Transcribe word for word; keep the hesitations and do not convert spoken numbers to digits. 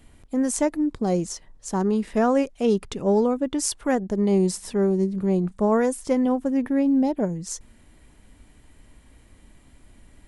In the second place, Sammy fairly ached all over to spread the news through the green forest and over the green meadows.